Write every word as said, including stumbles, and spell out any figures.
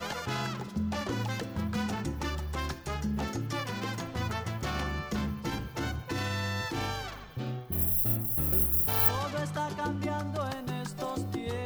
Todo está cambiando en estos tiempos.